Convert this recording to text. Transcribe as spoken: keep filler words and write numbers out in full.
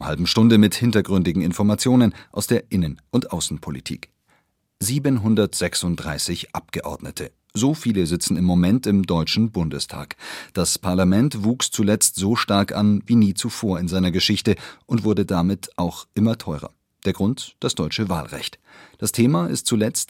halben Stunde mit hintergründigen Informationen aus der Innen- und Außenpolitik. siebenhundertsechsunddreißig Abgeordnete. So viele sitzen im Moment im Deutschen Bundestag. Das Parlament wuchs zuletzt so stark an wie nie zuvor in seiner Geschichte und wurde damit auch immer teurer. Der Grund: das deutsche Wahlrecht. Das Thema ist zuletzt